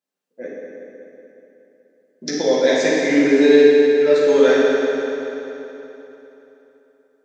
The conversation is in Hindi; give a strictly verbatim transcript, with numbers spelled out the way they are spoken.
राइट। देखो अब ऐसे फील्ड विजिट का स्टोर है।